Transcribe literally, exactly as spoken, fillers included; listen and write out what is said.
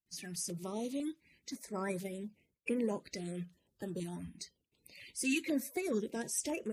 from surviving to thriving in lockdown and beyond. So you can feel that that statement